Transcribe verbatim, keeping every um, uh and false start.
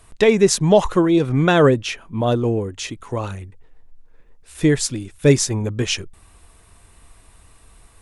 "Stay this mockery of marriage, my lord," she cried, fiercely facing the bishop.